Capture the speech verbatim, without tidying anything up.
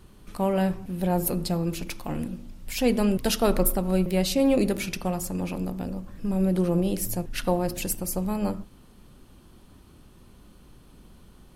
Szkole wraz z oddziałem przedszkolnym. Przejdą do szkoły podstawowej w Jasieniu i do przedszkola samorządowego. Mamy dużo miejsca, szkoła jest przystosowana.